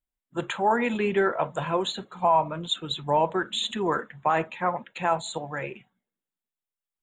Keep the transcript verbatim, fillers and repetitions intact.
The Tory leader of the House of Commons was Robert Stewart, Viscount Castlereagh.